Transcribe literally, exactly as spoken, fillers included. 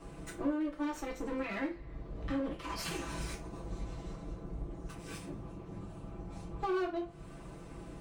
Moving closer to the mirror, I'm gonna catch you. I love it.